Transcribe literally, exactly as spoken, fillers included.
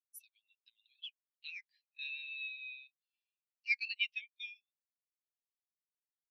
Zrobione, demonujesz. Tak, yy, tak, ale nie tylko.